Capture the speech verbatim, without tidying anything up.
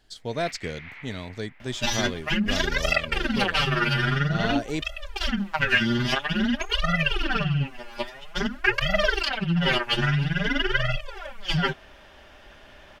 Well, that's good. You know, they, they should probably run it uh, Ape.